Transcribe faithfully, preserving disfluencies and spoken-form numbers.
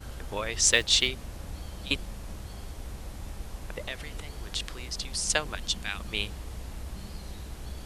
boy, said she, he had everything which pleased you so much about me.